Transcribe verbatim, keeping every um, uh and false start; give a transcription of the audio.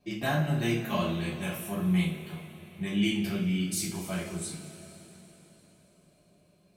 Il danno dei colle per Formento nell'intro di Si può fare così.